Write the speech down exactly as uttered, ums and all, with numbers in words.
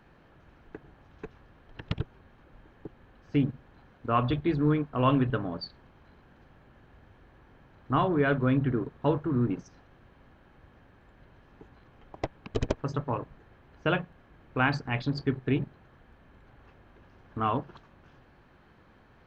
See, the object is moving along with the mouse. Now we are going to do how to do this. First of all, select Flash ActionScript three. Now